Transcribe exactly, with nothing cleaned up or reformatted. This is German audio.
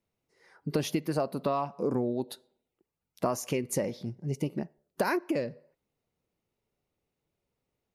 Und dann steht das Auto da, rot, das Kennzeichen. Und ich denke mir, danke!